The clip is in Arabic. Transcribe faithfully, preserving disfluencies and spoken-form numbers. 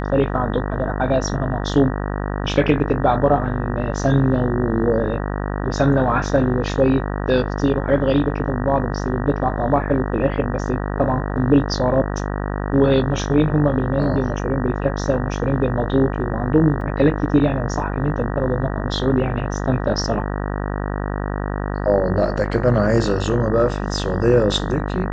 مختلفة عندهم حاجة حاجة اسمها معصوب، مش فاكر بتبقى عبارة عن سمنة و... وسمنة وعسل وشوية فطير وحاجات غريبة كده في بعض، بس بيطلع طعمها حلو في الآخر، بس طبعا قنبلة سعرات. ومشهورين هما بالمندي اه ومشهورين بالكبسة ومشهورين بالمضغوط، وعندهم أكلات كتير يعني. أنصحك إن أنت تجرب المطعم السعودي، يعني هتستمتع الصراحة. اه لا، ده كده انا عايز عزومة بقى في السعودية يا صديقي.